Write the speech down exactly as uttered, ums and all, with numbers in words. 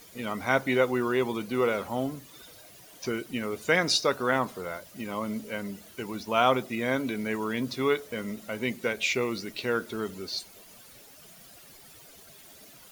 you know, I'm happy that we were able to do it at home. To, you know, the fans stuck around for that, you know, and, and it was loud at the end and they were into it. And I think that shows the character of this.